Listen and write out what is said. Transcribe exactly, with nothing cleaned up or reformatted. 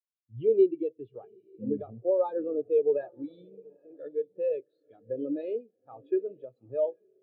you need to get this right. And we got four riders on the table that we think are good picks. We got Ben LeMay, Kyle Chisholm, Justin Hill,